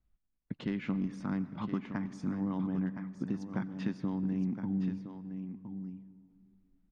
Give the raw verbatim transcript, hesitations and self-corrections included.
Occasionally he signed public acts in a royal manner with his baptismal name only.